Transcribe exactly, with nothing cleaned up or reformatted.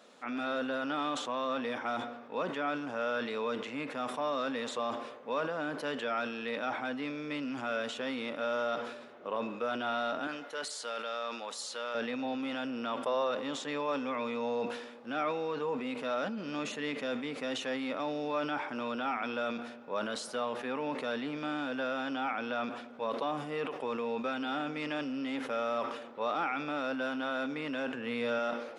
أعمالنا صالحة واجعلها لوجهك خالصة ولا تجعل لأحد منها شيئا. ربنا أنت السلام السالم من النقائص والعيوب، نعوذ بك أن نشرك بك شيئا ونحن نعلم، ونستغفرك لما لا نعلم. وطهر قلوبنا من النفاق وأعمالنا من الرياء،